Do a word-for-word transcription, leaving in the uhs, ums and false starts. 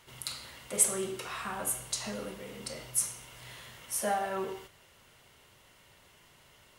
this leap has totally ruined it. So